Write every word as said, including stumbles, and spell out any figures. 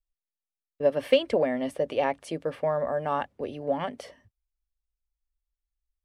You have a faint awareness that the acts you perform are not what you want.